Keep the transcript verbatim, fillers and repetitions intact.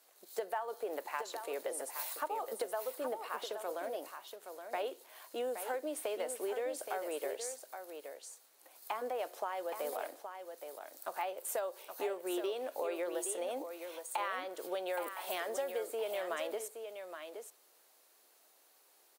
developing the passion developing for your business. How about business. developing How about the passion developing for learning? Passion for learning, right? You've right? heard me say this. You've leaders say are this. readers. Leaders are readers. And they apply what and they they learn. Apply what they learn. Okay, so okay. you're reading so or you're, you're listening, or you're listening, and when your and hands when are busy and your mind is and your mind is